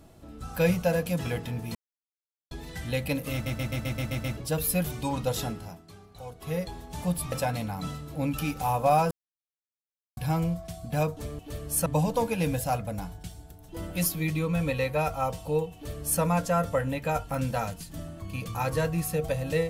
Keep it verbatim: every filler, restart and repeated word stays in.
कई तरह के बुलेटिन भी, लेकिन एक एक एक एक एक एक जब सिर्फ दूरदर्शन था और थे कुछ पहचाने नाम। उनकी आवाज, ढंग, ढब सब बहुतों के लिए मिसाल बना। इस वीडियो में मिलेगा आपको समाचार पढ़ने का अंदाज कि आज़ादी से पहले